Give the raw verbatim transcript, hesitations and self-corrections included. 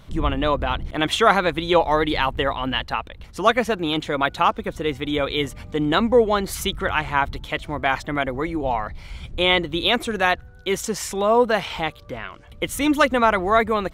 you want to know about, and I'm sure I have a video already out there on that topic. So like I said in the intro, my topic of today's video is the number one secret I have to catch more bass no matter where you are, and the answer to that is to slow the heck down. It seems like no matter where I go in the